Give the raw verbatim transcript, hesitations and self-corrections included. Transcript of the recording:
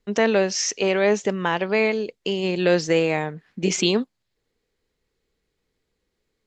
de los héroes de Marvel y los de ah, D C.